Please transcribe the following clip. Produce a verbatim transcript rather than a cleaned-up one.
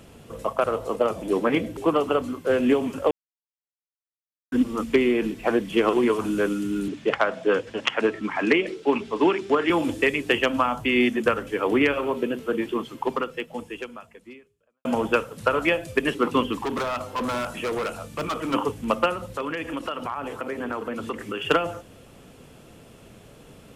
قررت اضراب اليومين. كنا نضرب اليوم الاول في الاتحادات الجهويه والاتحاد الاتحادات المحليه يكون حضوري، واليوم الثاني تجمع في الاداره الجهويه. وبالنسبه لتونس الكبرى سيكون تجمع كبير امام وزاره التربيه بالنسبه لتونس الكبرى وما جاورها. اما فيما يخص المطالب فهنالك مطالب عالقه بيننا وبين سلطه الاشراف